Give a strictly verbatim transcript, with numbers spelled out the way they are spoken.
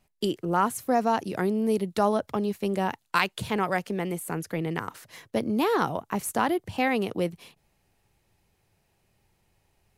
It lasts forever. You only need a dollop on your finger. I cannot recommend this sunscreen enough. But now I've started pairing it with